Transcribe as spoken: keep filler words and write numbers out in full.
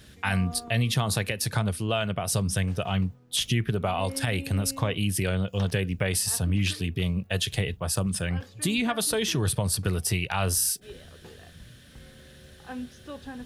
And any chance I get to kind of learn about something that I'm stupid about, I'll take. And that's quite easy on, on a daily basis. I'm usually being educated by something. Do you have a social responsibility as... I'm still trying to